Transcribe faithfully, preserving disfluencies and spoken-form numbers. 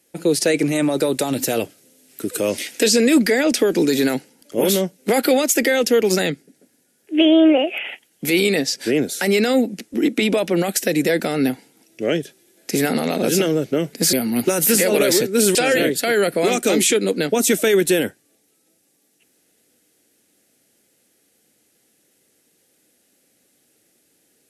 Rocco's taking him. I'll go Donatello. Good call. There's a new girl turtle, did you know? Oh, what? No. Rocco, what's the girl turtle's name? Venus. Venus. Venus. And you know, Bebop and Rocksteady, they're gone now. Right. Did you not know that? I didn't know that, no. This is, yeah, Lads, this is what I said. This is sorry, sorry, sorry, Rocco. I'm, Rocco. I'm shutting up now. What's your favourite dinner?